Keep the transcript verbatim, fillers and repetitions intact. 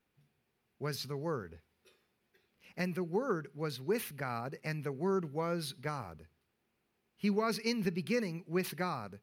was the Word. And the Word was with God, and the Word was God. He was in the beginning with God.